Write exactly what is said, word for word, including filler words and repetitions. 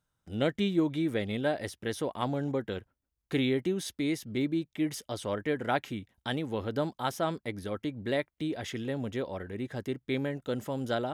नटी योगी vanilla espresso almond butter, creative space baby kids assorted राखी आनी Vahdam Assam exotic black tea आशिल्ले म्हजे ऑर्डरी खातीर पेमेंट कन्फर्म जाला ?